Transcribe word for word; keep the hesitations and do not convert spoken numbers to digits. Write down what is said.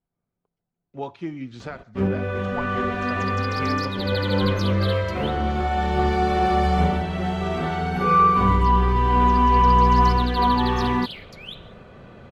Well, Q, you just have to do that. It's one year at a time. You can't look at that. You can't look at it.